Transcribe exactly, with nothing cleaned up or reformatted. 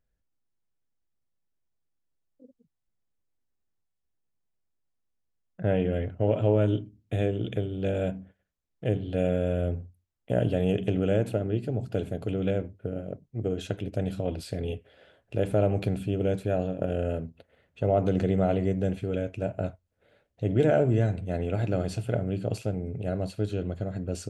ايوه ايوه، هو هو ال ال ال ال يعني الولايات في امريكا مختلفه، يعني كل ولايه ب- بشكل تاني خالص يعني. تلاقي فعلا ممكن في ولايات فيها آه، فيها معدل جريمه عالي جدا، في ولايات لا. هي كبيره قوي يعني، يعني الواحد لو هيسافر امريكا اصلا يعني ما سافرش غير مكان واحد بس